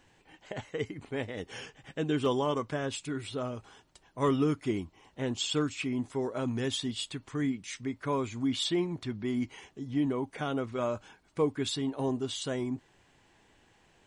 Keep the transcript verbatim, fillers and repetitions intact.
Amen. And there's a lot of pastors uh are looking and searching for a message to preach because we seem to be, you know, kind of uh focusing on the same